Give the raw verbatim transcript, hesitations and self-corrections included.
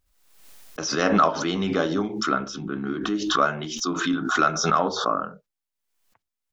Es werden auch weniger Jungpflanzen benötigt, weil nicht so viele Pflanzen ausfallen.